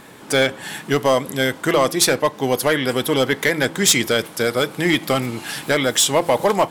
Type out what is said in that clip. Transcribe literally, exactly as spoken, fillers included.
Juba külad ise pakuvad välja või tuleb ikka enne küsida, et, et nüüd on jälle üks vaba kolmapäev.